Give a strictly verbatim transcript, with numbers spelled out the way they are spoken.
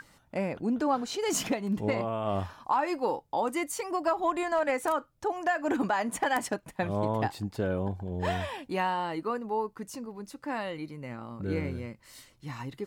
네, 운동하고 쉬는 시간인데 와. 아이고 어제 친구가 홀인원해서 통닭으로 만찬하셨답니다. 아, 진짜요? 오. 야, 이건 뭐 그 친구분 축하할 일이네요. 네. 예, 예. 야, 이렇게